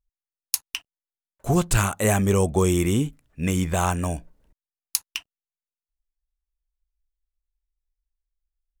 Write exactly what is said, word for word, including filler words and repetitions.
Kwota ya mĩrongo ĩrĩ nĩ ithano.